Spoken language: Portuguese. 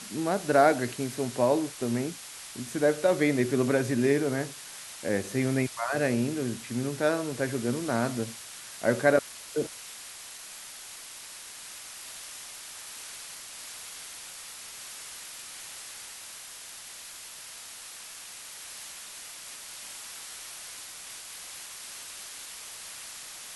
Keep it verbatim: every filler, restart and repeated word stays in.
uma draga aqui em São Paulo também. Você deve estar vendo aí pelo brasileiro, né? É, sem o Neymar ainda, o time não tá, não tá jogando nada. Aí o cara.